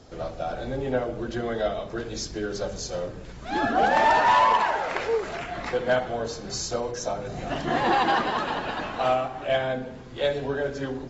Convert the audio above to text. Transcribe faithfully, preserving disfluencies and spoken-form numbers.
about that. And then, you know, we're doing a Britney Spears episode that Matt Morrison is so excited about. Uh, and, and we're going to do